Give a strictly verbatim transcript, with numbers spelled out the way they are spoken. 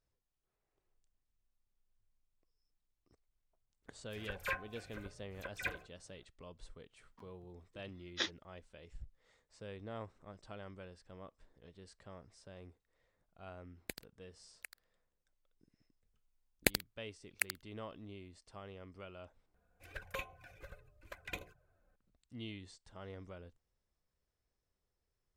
So yeah, we're just going to be saying S H S H blobs, which we'll then use in iFaith. So now our tile umbrella's come up. I just can't saying um, that this. You basically do not use tiny umbrella. Use tiny umbrella.